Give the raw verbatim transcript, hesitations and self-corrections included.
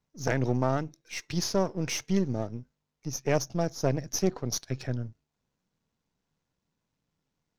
Sein Roman »Spießer und Spielmann« ließ erstmals seine Erzählkunst erkennen.